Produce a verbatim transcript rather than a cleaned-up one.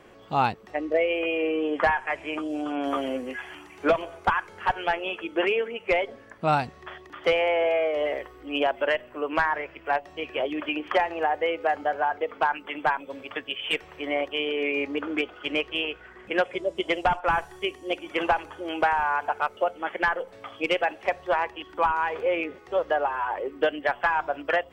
Hot. Kanday da kajing long start kan mangi gibriu hiken. Hot. Se ya beres kelumar ya ki plastik ya yujing siang ilade bandar ade bam jing bam kom gitu ki ship kini ki minbit kini ki kino kino ki jeng bam plastik ne ki jeng bam ba dakakot makenaru ide ban cap suha ki fly eh itu adalah don jaka ban bread